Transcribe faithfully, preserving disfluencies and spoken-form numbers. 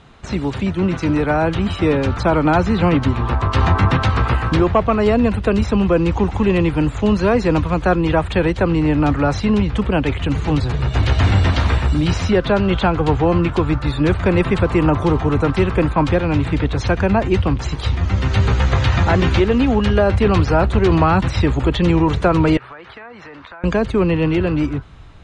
Tsy voafidy ny jeneraly tsara anazy Jean Ibile. Ny papana ihany ny antotanisa momba ny kolokolo eny anivan'ny fonja izay nampafantariny ny rafitra iray tamin'ny herinandro lasino ny tompony andraikitry ny fonja. Misy hatrany ny tranga vaovao amin'ny covid dix-neuf kanefa efa tena goragora tanteraka ny fampiarana ny fipetrasakana eto amintsika. Any ivelany olona telo amby zato ireo maty vokatry ny horohorontany mahery vaika izay nitranga teo anelanelany